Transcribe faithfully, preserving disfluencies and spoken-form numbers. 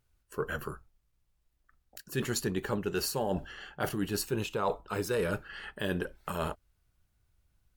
forever. It's interesting to come to this psalm after we just finished out Isaiah, and uh,